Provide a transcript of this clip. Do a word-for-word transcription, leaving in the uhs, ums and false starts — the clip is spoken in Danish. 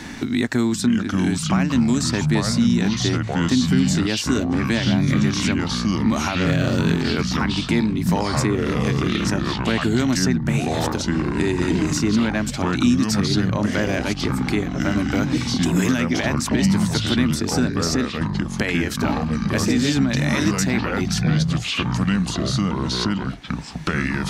Jeg kan jo sådan øh, spejle den modsat ved at sige, at øh, den følelse, jeg sidder med hver gang, at jeg ligesom har været øh, brændt igennem i forhold til, øh, altså, hvor jeg kan høre mig selv bagefter. Øh, jeg siger, nu er jeg nærmest holdt enetale om, hvad der er rigtigt og forkert, og hvad man bør. Det er jo heller ikke verdens bedste fornemmelse, jeg sidder med selv bagefter. Altså, det er ligesom, at alle taler lidt. Fornemmelse, jeg sidder med selv bagefter.